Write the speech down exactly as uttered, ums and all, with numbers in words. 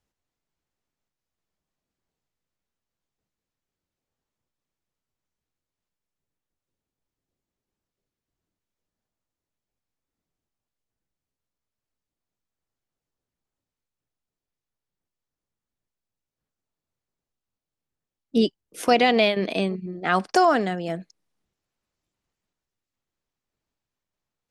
¿Y fueron en, en auto o en avión?